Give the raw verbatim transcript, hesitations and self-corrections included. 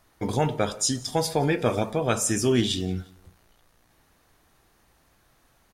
En grande partie transformé par rapport à ses origines.